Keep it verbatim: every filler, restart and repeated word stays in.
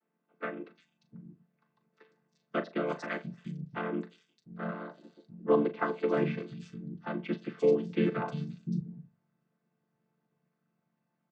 and let's go ahead and uh, run the calculation. And just before we do that,